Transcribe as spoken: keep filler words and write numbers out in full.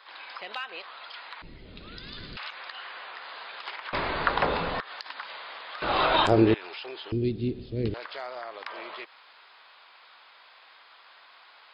前八名。他们这种生存危机，所以它加大了对于这。